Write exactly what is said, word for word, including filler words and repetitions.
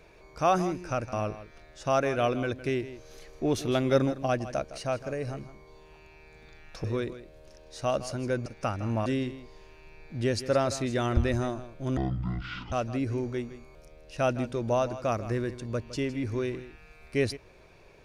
ਖਾਹੇ ਖਰਚਾਲ ਸਾਰੇ ਰਲ ਮਿਲ ਕੇ ਉਸ ਲੰਗਰ ਨੂੰ ਅੱਜ ਤੱਕ ਛਕ ਰਹੇ ਹਨ। ਹੋਏ ਸਾਧ ਸੰਗਤ ਧੰਨ ਮਾਜੀ, ਜਿਸ ਤਰ੍ਹਾਂ ਅਸੀਂ ਜਾਣਦੇ ਹਾਂ ਉਹਨਾਂ ਦੀ ਸ਼ਾਦੀ ਹੋ ਗਈ। ਸ਼ਾਦੀ ਤੋਂ ਬਾਅਦ ਘਰ ਦੇ ਵਿੱਚ ਬੱਚੇ ਵੀ ਹੋਏ। ਕਿਸ